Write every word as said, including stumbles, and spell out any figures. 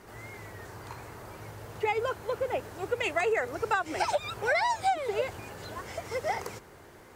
Jay, look, look at me. Look at me right here. Look above me. What is it? See it?